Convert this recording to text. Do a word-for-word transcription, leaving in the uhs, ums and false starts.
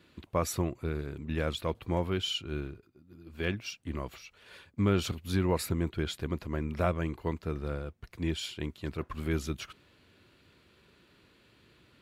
Passam uh, milhares de automóveis uh, velhos e novos. Mas reduzir o orçamento a este tema também dá bem conta da pequenez em que entra por vezes a discussão.